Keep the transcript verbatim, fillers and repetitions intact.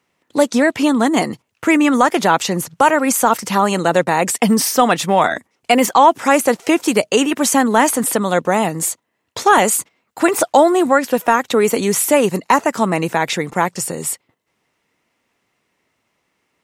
Like European linen, premium luggage options, buttery soft Italian leather bags, and so much more. And is all priced at fifty to eighty percent less than similar brands. Plus, Quince only works with factories that use safe and ethical manufacturing practices.